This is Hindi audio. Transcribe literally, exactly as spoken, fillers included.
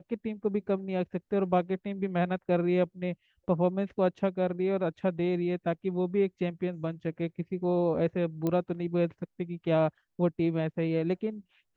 बाकी टीम को भी कम नहीं आंक सकते, और बाकी टीम भी मेहनत कर रही है, अपने परफॉर्मेंस को अच्छा कर रही है और अच्छा दे रही है, ताकि वो भी एक चैंपियन बन सके। किसी को ऐसे बुरा तो नहीं बोल सकते कि क्या वो टीम ऐसा ही है। लेकिन